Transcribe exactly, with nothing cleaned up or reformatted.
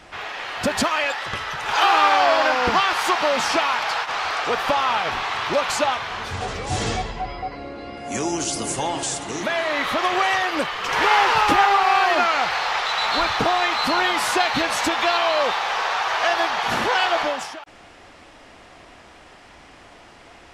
To tie it. Oh, an impossible shot. With five. Looks up. Use the force, Luke. May for the win. North Carolina with point three seconds to go. An incredible shot.